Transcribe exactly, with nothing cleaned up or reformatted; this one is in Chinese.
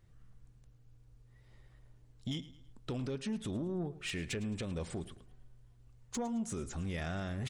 一，懂得知足是真正的富足。庄子曾言：